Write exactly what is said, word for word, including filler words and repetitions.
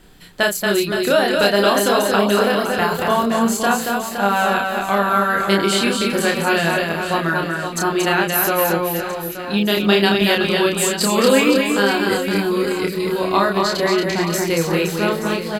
That's really good, but then also I know that like bath bombs and stuff uh, are an issue because I've had a plumber tell me that. So you know, you might not be out of the woods totally um, if you if you are vegetarian and trying to stay away from like